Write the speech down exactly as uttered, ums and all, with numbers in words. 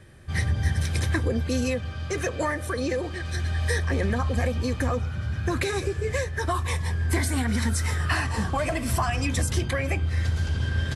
I wouldn't be here if it weren't for you. I am not letting you go, okay? Oh, there's the ambulance. We're gonna be fine. You just keep breathing.